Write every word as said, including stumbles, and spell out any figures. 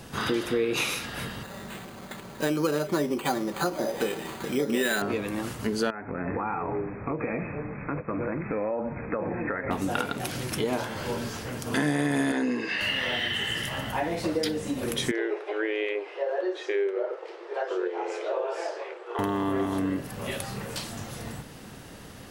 three three. And well, that's not even counting the toughness that, that you're yeah, giving him. Exactly. Wow. Okay. That's something. So I'll double strike on that. Yeah. And two, three, two, three. Um.